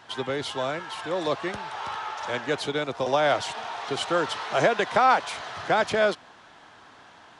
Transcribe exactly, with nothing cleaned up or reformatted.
The baseline, still looking, and gets it in at the last to Sturtz. Ahead to Koch. Koch has